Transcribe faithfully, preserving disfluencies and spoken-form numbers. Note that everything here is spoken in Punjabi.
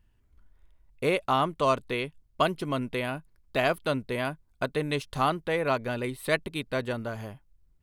ਇਹ ਆਮ ਤੌਰ 'ਤੇ ਪੰਚਮੰਤਿਆਂ, ਧੈਵਤੰਤਿਆਂ ਅਤੇ ਨਿਸ਼ਠਾਂਤਯ ਰਾਗਾਂ ਲਈ ਸੈੱਟ ਕੀਤਾ ਜਾਂਦਾ ਹੈ।